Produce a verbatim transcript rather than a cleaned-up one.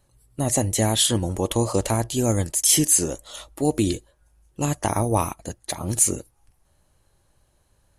纳赞加是蒙博托和他第二任妻子波比·拉达瓦的长子。